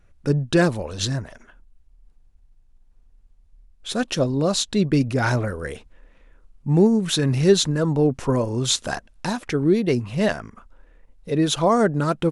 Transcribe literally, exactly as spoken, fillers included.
The devil is in him. Such a lusty beguilery moves in his nimble prose that after reading him, it is hard not to